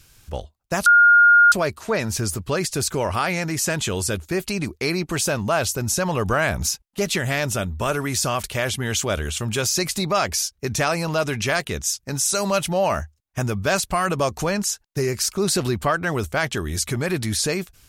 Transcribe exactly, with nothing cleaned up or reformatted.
That's why Quince is the place to score high-end essentials at fifty to eighty percent less than similar brands. Get your hands on buttery soft cashmere sweaters from just sixty bucks, Italian leather jackets, and so much more. And the best part about Quince, they exclusively partner with factories committed to safe,